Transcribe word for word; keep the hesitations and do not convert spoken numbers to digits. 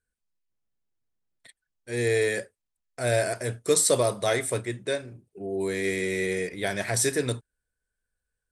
آه، آه، القصة بقت ضعيفة جدا، ويعني حسيت ان